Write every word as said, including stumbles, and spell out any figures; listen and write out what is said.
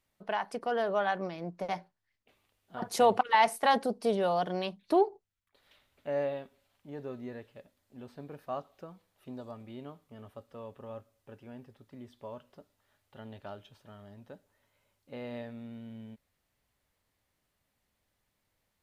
Pratico regolarmente. Ah, Faccio ok. palestra tutti i giorni. Tu? Eh, io devo dire che l'ho sempre fatto, fin da bambino, mi hanno fatto provare praticamente tutti gli sport, tranne calcio, stranamente. Ehm,